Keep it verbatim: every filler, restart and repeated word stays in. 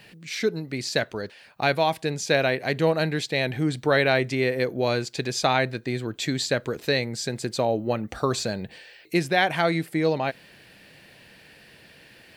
shouldn't be separate. I've often said I, I don't understand whose bright idea it was to decide that these were two separate things since it's all one person. Is that how you feel? Am I...